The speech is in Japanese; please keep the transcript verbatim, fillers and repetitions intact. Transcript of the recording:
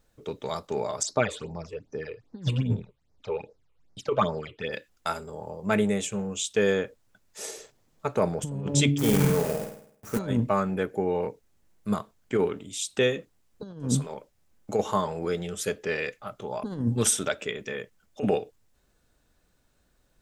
トとあとはスパイスを混ぜてうんチキうんンと一晩置いてあのマリネーションをして、あとはもうそのチキンをフライパンでこうまあ料理して、うんそのご飯を上に乗せて、あとはうん蒸すだけでほぼ